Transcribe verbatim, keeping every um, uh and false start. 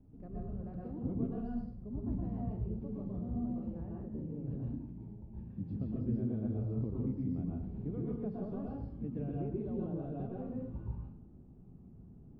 Carlos Honorato. Muy buenas. ¿Cómo pasa el tiempo con un festival de televisión? Yo no sé si me las dos cortísimas. Yo creo que estas horas, entre las diez y la una de la tarde,